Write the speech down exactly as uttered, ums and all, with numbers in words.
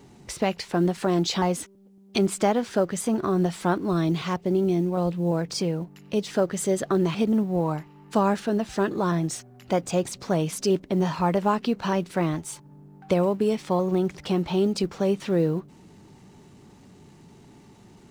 expect from the franchise. Instead of focusing on the front line happening in World War Two, it focuses on the hidden war, far from the front lines, that takes place deep in the heart of occupied France. There will be a full-length campaign to play through,